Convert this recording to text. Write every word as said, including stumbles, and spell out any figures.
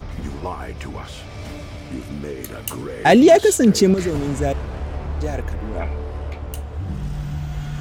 Ali ya kasance mazaunin jihar Kaduna.